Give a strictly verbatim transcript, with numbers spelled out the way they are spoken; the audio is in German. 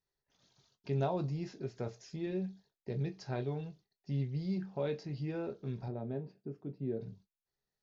Genau dies ist das Ziel der Mitteilung, die wie heute hier im Parlament diskutieren.